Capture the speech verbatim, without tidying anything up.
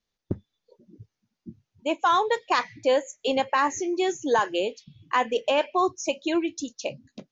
They found a cactus in a passenger's luggage at the airport security check.